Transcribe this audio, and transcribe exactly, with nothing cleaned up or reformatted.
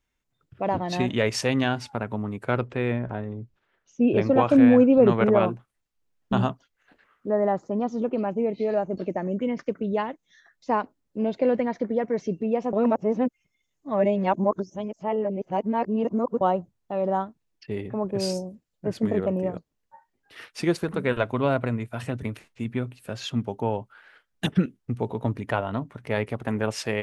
para Sí, ganar. y hay señas para comunicarte, hay Sí, eso lo hace muy lenguaje no divertido. verbal. Mm. Ajá. Lo de las señas es lo que más divertido lo hace, porque también tienes que pillar, o sea, no es que lo tengas que pillar, pero si pillas a todo más eso, guay, la verdad, Sí, como que es, es es muy entretenido. divertido. Sí que es cierto que la curva de aprendizaje al principio quizás es un poco, un poco complicada, ¿no? Porque hay que aprenderse